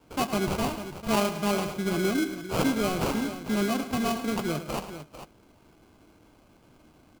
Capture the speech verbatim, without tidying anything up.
s'aprendrà que el balafiament sigui així menor que en altres llocs.